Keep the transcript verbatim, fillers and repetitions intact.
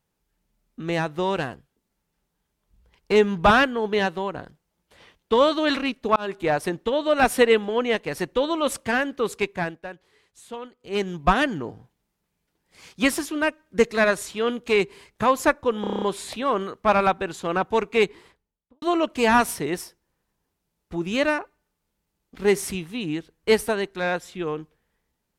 me adoran. En vano me adoran. Todo el ritual que hacen, toda la ceremonia que hacen, todos los cantos que cantan son en vano. Y esa es una declaración que causa conmoción para la persona, porque todo lo que haces pudiera recibir esta declaración